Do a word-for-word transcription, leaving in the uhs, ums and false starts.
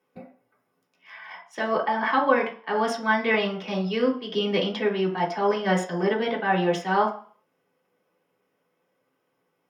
So, uh, Howard, I was wondering, can you begin the interview by telling us a little bit about yourself?